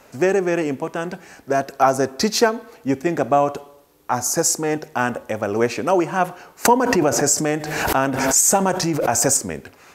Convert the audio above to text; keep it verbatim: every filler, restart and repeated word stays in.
Very, very important that as a teacher, you think about assessment and evaluation. Now we have formative assessment and summative assessment.